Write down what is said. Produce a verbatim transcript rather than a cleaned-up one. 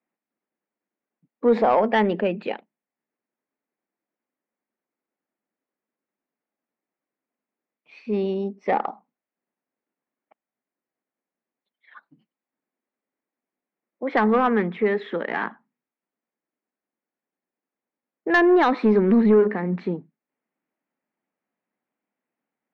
不熟，但你可以讲。洗澡。我想说他们缺水啊。那尿洗什么东西会干净？